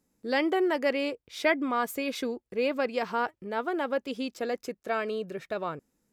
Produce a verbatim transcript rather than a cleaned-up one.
London नगरे षड् मासेषु रे वर्यः नवनवतिः चलच्चित्राणि दृष्टवान्।